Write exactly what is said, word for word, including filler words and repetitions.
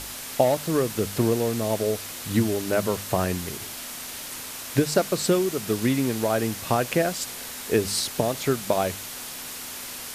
author of the thriller novel You Will Never Find Me. This episode of the Reading and Writing Podcast is sponsored by